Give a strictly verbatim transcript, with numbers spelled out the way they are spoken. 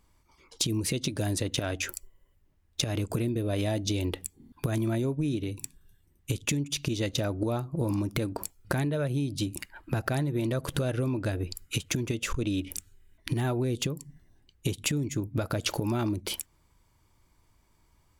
kimusya ekiganza kyakyo kyarekura embeba yagyenda. Bwanyuma y'obwire ekicuncu kikija kyagwa omu mutego kandi abahiigi bakaba nibenda kutwarira omugabe ekicuncu ekihuriire. Nahabwekyo ekicuncu bakakikoma aha muti.